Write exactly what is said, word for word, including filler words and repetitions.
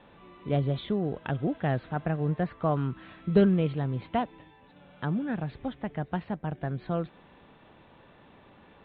Llegeixo algú que es fa preguntes com «D'on neix l'amistat?», amb una resposta que passa per tan sols